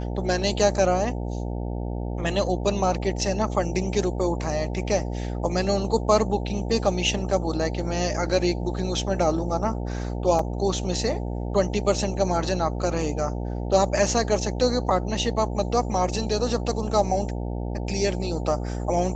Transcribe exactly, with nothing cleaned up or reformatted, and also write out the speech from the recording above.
तो मैंने क्या करा है, मैंने ओपन मार्केट से ना फंडिंग के रुपए उठाए हैं, ठीक है। और मैंने उनको पर बुकिंग पे कमीशन का बोला है कि मैं अगर एक बुकिंग उसमें डालूंगा ना तो आपको उसमें से ट्वेंटी परसेंट का मार्जिन आपका रहेगा। तो आप ऐसा कर सकते हो कि पार्टनरशिप आप मत दो, आप मार्जिन दे दो जब तक उनका अमाउंट क्लियर नहीं होता। अमाउंट